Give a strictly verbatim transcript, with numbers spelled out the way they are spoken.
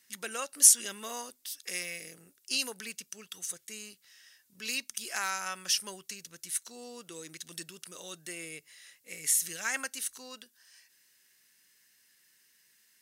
מגבלות מסוימות, עם או בלי טיפול תרופתי, בלי פגיעה משמעותית בתפקוד, או עם התמודדות מאוד סבירה עם התפקוד.